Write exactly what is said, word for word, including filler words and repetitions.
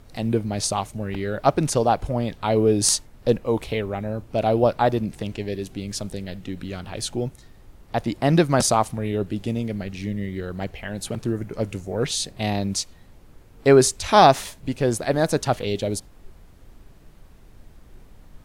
end of my sophomore year. Up until that point, I was an okay runner, but I, wa- I didn't think of it as being something I'd do beyond high school. At the end of my sophomore year, beginning of my junior year, my parents went through a, a divorce, and it was tough because, I mean, that's a tough age. I was